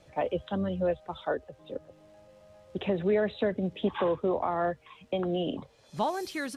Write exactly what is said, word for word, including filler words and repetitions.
is someone who has the heart of service, because we are serving people who are in need. Volunteers